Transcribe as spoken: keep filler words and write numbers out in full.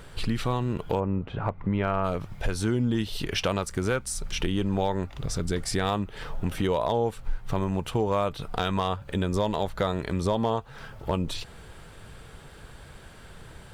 liefern und habe mir persönlich Standards gesetzt, stehe jeden Morgen, das seit sechs Jahren, um vier Uhr auf, fahre mit dem Motorrad einmal in den Sonnenaufgang im Sommer und